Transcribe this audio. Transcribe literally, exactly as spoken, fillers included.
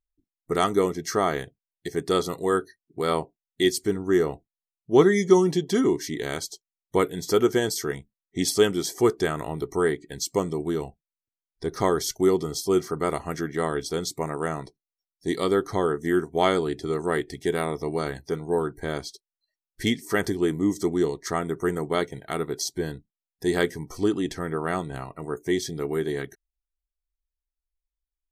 But I'm going to try it. If it doesn't work, well, it's been real. What are you going to do? She asked. But instead of answering, he slammed his foot down on the brake and spun the wheel. The car squealed and slid for about a hundred yards, then spun around. The other car veered wildly to the right to get out of the way, then roared past. Pete frantically moved the wheel, trying to bring the wagon out of its spin. They had completely turned around now and were facing the way they had come.